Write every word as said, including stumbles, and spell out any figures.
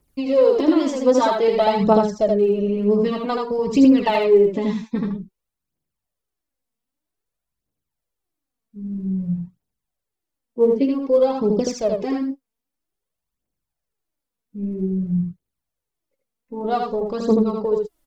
जो होते हैं ना जैसे बस आते हैं टाइम पास करने के लिए, वो फिर अपना कोचिंग में टाइम देते हैं। कोचिंग में पूरा फोकस करते हैं। हम्म, पूरा फोकस उनका कोच